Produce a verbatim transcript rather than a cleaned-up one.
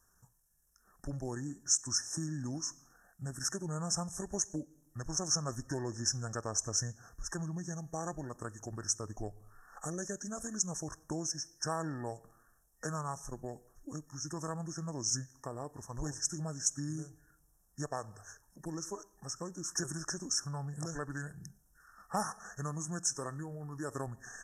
που μπορεί στους χίλιους να βρίσκεται ένας άνθρωπος που δεν προσπαθούσε να δικαιολογήσει μια κατάσταση, πες και μιλούμε για έναν πάρα πολύ τραγικό περιστατικό. Αλλά γιατί να θέλεις να φορτώσεις κι άλλο έναν άνθρωπο που ζει το δράμα του, θέλει να το ζει καλά, προφανώς, που έχει στιγματιστεί ναι. για πάντα. Πολλές φορές, βασικά, και βρίσκεται, συγγνώμη, ναι. απλά επειδή. Α, εννοούμε έτσι τώρα, λίγο μόνο διαδρόμοι.